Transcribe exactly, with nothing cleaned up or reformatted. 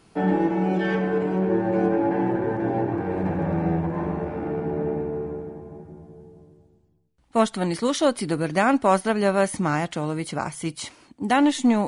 Poštovani slušalci, dobar dan, pozdravlja vas Maja Čolović-Vasić. Današnju